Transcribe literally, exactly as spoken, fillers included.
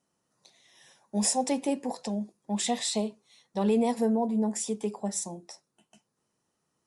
On s'entêtait pourtant, on cherchait, dans l'énervement d'une anxiété croissante.